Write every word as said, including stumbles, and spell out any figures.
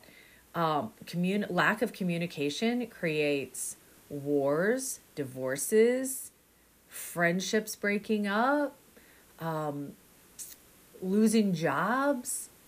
Um, commun- lack of communication creates wars, divorces, friendships breaking up, um, losing jobs,